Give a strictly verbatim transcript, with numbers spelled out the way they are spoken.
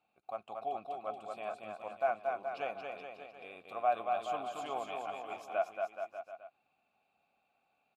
quanto conto, quanto sia importante, urgente eh, trovare una soluzione a questa